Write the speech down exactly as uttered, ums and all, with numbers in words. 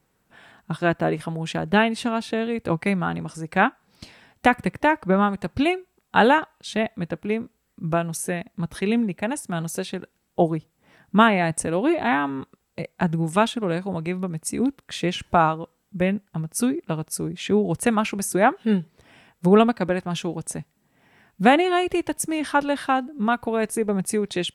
אחרי התהליך אמרו שעדיין נשארה שארית, אוקיי, מה אני מחזיקה? טק, טק, טק, במה מטפלים? עלה שמטפלים בנושא, מתחילים להיכנס מהנושא של אורי. מה היה אצל אורי? היה התגובה שלו לאיך הוא מגיב במציאות, כשיש פער בין המצוי לרצוי, שהוא רוצה משהו מסוים, והוא לא מקבל את מה שהוא רוצה. ואני ראיתי את עצמי אחד לאחד, מה קורה אצלי במציאות שיש